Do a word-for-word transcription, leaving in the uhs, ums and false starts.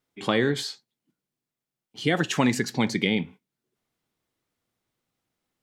players, he averaged twenty-six points a game.